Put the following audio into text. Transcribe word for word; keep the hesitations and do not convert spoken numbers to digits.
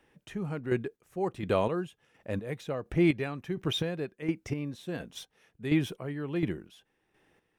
two hundred forty dollars, and X R P down two percent at eighteen cents. These are your leaders.